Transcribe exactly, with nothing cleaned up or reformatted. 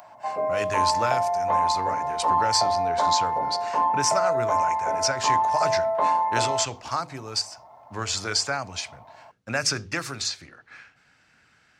right? There's left and there's the right. There's progressives and there's conservatives. But it's not really like that. It's actually a quadrant. There's also populist versus the establishment. And that's a different sphere.